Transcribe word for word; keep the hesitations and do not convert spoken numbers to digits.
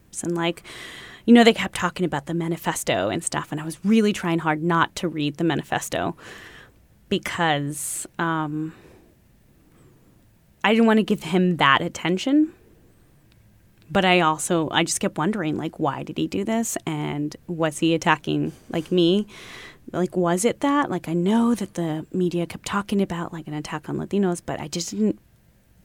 And like, you know, they kept talking about the manifesto and stuff, and I was really trying hard not to read the manifesto because um, I didn't want to give him that attention. But I also, I just kept wondering, like, why did he do this? And was he attacking, like, me? Like, was it that? Like, I know that the media kept talking about, like, an attack on Latinos, but I just didn't